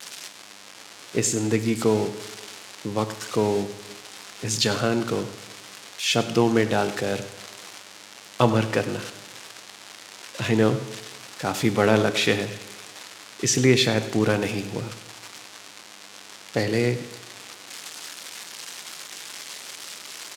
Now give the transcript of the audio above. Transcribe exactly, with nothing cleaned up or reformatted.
اس زندگی کو، وقت کو، اس جہان کو شبدوں میں ڈال کر امر کرنا۔ آئی نو کافی بڑا لکشیہ ہے، اس لیے شاید پورا نہیں ہوا۔ پہلے